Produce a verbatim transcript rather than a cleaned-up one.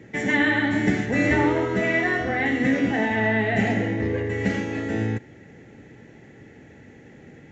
We all get a brand new bag.